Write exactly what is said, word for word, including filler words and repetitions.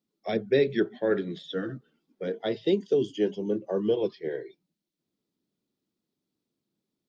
I beg your pardon, sir, but I think those gentlemen are military.